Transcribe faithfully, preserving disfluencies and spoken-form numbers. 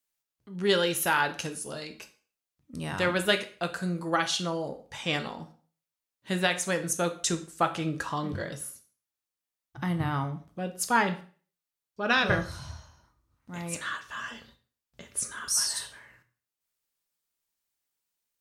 really sad because, like, yeah, there was, like, a congressional panel. His ex went and spoke to fucking Congress. I know. But it's fine. Whatever. Ugh. Right. It's not fine. It's not whatever.